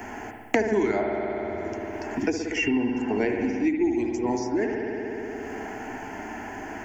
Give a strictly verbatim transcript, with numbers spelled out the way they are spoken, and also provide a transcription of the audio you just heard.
Akka tura, asekcem n teqbaylit di Google Translate